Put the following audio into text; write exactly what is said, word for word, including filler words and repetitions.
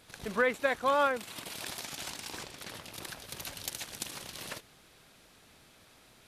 Embrace that climb.